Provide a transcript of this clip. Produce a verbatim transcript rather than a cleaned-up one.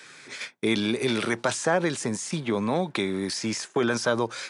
el, el repasar el sencillo, ¿no? Que sí fue lanzado